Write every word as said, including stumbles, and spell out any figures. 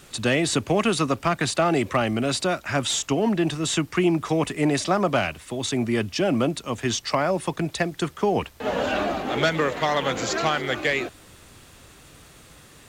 Today, supporters of the Pakistani Prime Minister have stormed into the Supreme Court in Islamabad, forcing the adjournment of his trial for contempt of court. A Member of Parliament has climbed the gate.